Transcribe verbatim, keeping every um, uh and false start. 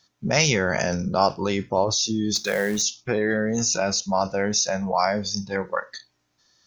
Meyer and Notley both use their experience as mothers and wives in their work.